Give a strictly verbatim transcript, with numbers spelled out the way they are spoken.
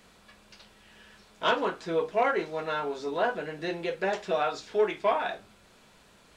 I went to a party when I was eleven and didn't get back till I was forty-five.